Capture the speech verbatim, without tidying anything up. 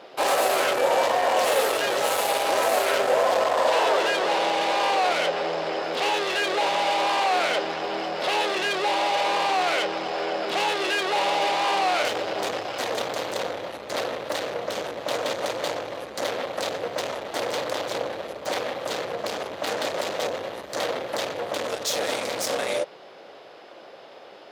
Chains, man.